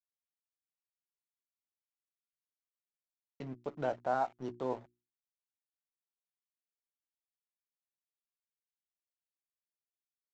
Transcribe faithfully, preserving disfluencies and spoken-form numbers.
Input data gitu.